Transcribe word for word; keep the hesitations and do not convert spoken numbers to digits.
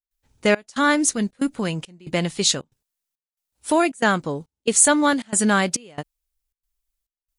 There are times when poo-pooing can be beneficial. For example, if someone has an idea